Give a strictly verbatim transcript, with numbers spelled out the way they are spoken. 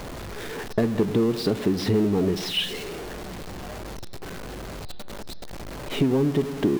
at the doors of his Zen monastery. He wanted to